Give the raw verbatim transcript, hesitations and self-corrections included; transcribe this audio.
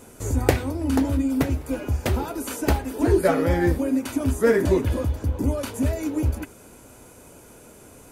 That really, very good.